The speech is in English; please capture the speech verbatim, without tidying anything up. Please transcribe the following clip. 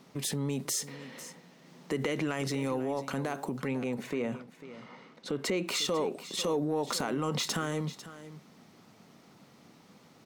to meet the deadlines in your work, and that could bring in fear. So take short short walks at lunchtime.